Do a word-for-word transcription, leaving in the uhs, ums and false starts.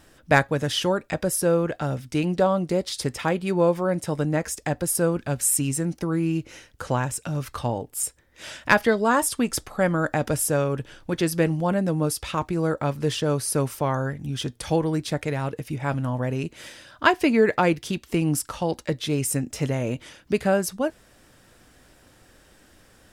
Back with a short episode of Ding Dong Ditch to tide you over until the next episode of Season three, Class of Cults. After last week's Primer episode, which has been one of the most popular of the show so far, you should totally check it out if you haven't already, I figured I'd keep things cult adjacent today, because what